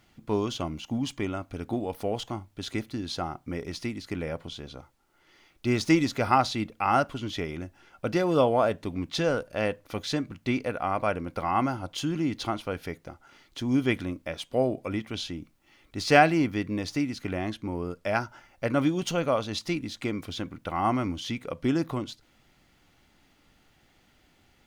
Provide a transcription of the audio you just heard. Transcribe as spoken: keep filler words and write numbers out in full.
både som skuespiller, pædagog og forsker beskæftigede sig med æstetiske læreprocesser. Det æstetiske har sit eget potentiale, og derudover er det dokumenteret, at for eksempel det at arbejde med drama har tydelige transfereffekter til udvikling af sprog og literacy. Det særlige ved den æstetiske læringsmåde er, at når vi udtrykker os æstetisk gennem for eksempel drama, musik og billedkunst,